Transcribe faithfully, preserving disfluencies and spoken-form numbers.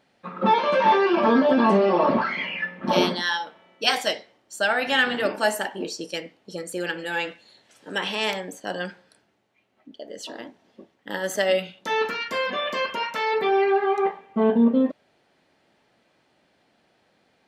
And uh, yeah, so slower again. I'm gonna do a close up here so you can you can see what I'm doing. On my hands, hold on, get this right. Uh, so.